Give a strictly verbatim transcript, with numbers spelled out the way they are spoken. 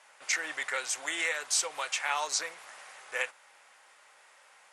Tree because we had so much housing that